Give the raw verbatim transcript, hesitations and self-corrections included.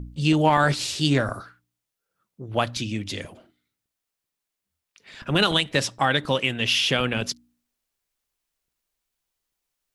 you are here. What do you do? I'm going to link this article in the show notes.